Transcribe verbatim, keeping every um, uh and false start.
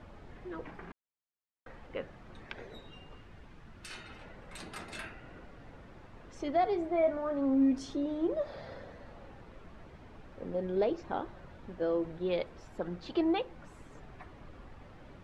Nope. Good. So that is their morning routine. And then later, they'll get some chicken necks